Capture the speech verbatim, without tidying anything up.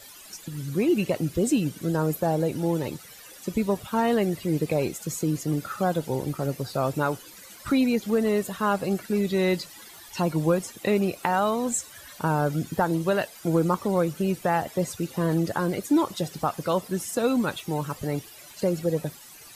really getting busy when I was there late morning. So people piling through the gates to see some incredible, incredible stars. Now, previous winners have included Tiger Woods, Ernie Els, um, Danny Willett, Rory McIlroy. He's there this weekend. And it's not just about the golf. There's so much more happening. Today's a bit of a